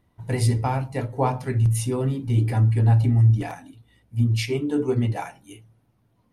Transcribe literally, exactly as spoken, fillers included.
Prese parte a quattro edizioni dei Campionati mondiali, vincendo due medaglie.